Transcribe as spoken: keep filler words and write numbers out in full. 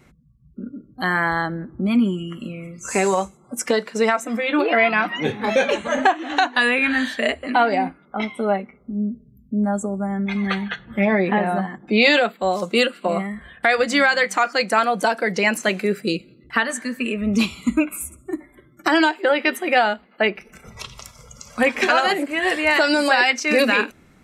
Um, many years. Okay, well, that's good because we have some for you to wear right now. Are they gonna fit? In oh yeah. I'll have to like nuzzle them in there. There you How's go. That? Beautiful, beautiful. Yeah. All right, would you rather talk like Donald Duck or dance like Goofy? How does Goofy even dance? I don't know. I feel like it's like a like like oh, that's good. Yeah, something so like I choose Goofy. That.